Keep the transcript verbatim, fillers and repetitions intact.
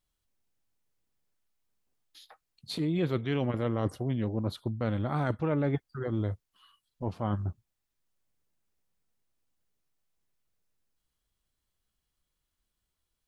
Sì, io sono di Roma tra l'altro, quindi lo conosco bene. Ah, è pure alla Chiesa del lo fan.